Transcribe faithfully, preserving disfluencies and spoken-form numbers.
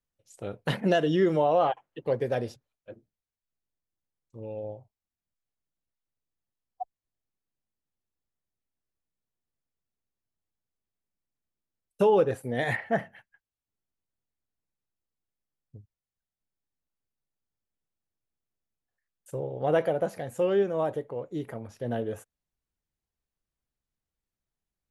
ちょっと、なるユーモアは結構出たりして。そうそうですね。そう。まあだから確かにそういうのは結構いいかもしれないです。